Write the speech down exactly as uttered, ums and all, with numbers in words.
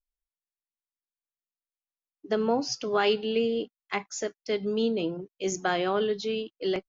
The most widely accepted meaning is biology, electricity,